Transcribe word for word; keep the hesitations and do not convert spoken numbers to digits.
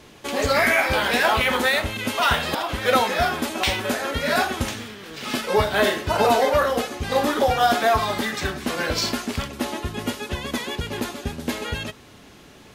Hey, yeah. Cameraman, fine. Get on there. Yeah. Well, hey, hold on. We're gonna, we're gonna ride down on YouTube for this.